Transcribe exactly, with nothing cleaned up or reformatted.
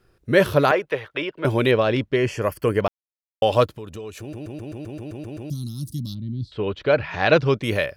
मैं खलाई तहकीक में होने वाली पेशरफ्तों के बारे में बहुत पुरजोश हूँ। के बारे में सोचकर हैरत होती है।